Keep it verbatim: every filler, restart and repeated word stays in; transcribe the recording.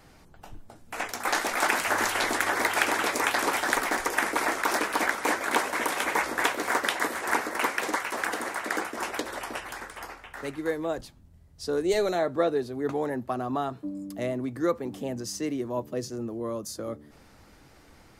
Thank you very much. So Diego and I are brothers, and we were born in Panama, and we grew up in Kansas City, of all places in the world. So